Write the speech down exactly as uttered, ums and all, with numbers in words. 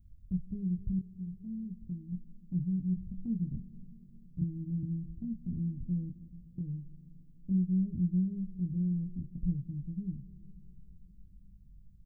The fear was kept for a final time of that which preceded it, and our mind constantly employed fear to enjoy in various laborious occupations within.